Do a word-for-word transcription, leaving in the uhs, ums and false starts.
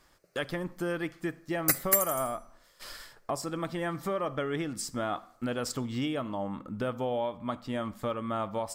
jag kan inte riktigt jämföra. Alltså det man kan jämföra Barry Hills med när det slog igenom, det var man kan jämföra med vad